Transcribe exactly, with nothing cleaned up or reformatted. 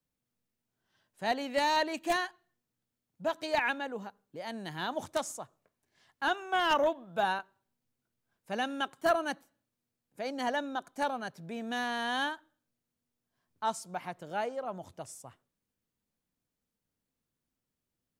فلذلك بقي عملها لأنها مختصة. أما رب فلما اقترنت فإنها لما اقترنت بما أصبحت غير مختصة.